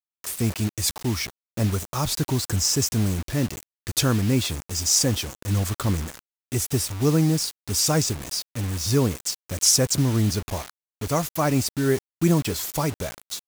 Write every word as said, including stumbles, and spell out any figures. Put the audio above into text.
Thinking is crucial, and with obstacles consistently impending, determination is essential in overcoming them. It's this willingness, decisiveness, and resilience that sets Marines apart. With our fighting spirit, we don't just fight battles,